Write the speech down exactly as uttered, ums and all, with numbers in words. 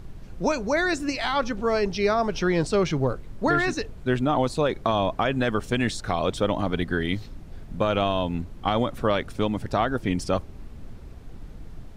What, where is the algebra and geometry and social work? Where there's, is it? There's not. What's like, uh, I never finished college, so I don't have a degree. But um, I went for like film and photography and stuff.